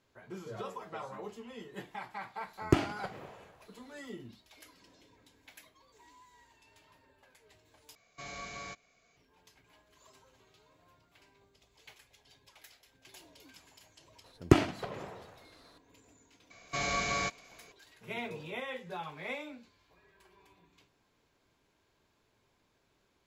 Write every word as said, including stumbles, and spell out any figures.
This is yeah, just like Battle Royale. What you mean? What you mean? ¡Qué mierda, man!